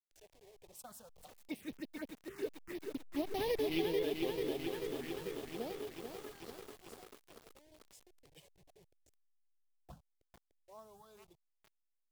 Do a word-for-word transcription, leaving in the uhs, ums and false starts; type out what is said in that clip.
Far away to the